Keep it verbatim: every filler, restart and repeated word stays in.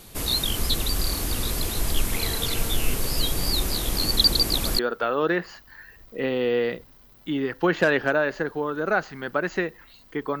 Libertadores, eh, y después ya dejará de ser jugador de Racing. Me parece que con